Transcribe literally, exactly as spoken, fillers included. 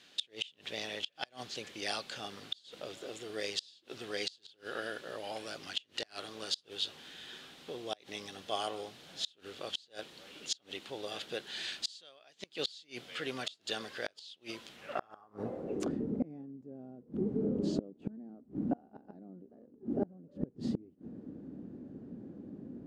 registration advantage. I don't think the outcomes of, of the race, of the races are, are, are all that much in doubt, unless there's a, a lightning in a bottle sort of upset that somebody pulled off. But so I think you'll see pretty much the Democrats sweep. Um, and uh, so turnout, uh, I don't, I don't expect to see